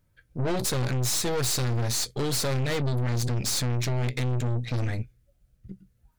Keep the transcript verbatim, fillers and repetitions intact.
Water and sewer service also enabled residents to enjoy indoor plumbing.